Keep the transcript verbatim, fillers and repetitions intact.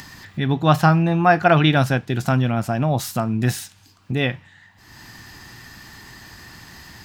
えー、僕はさんねんまえからフリーランスやってるさんじゅうななさいのおっさんです。で、